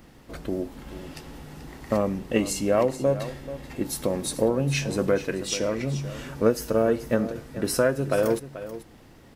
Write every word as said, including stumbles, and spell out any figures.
to um, A C outlet. It turns orange, the battery is charging. Let's try, and besides it I also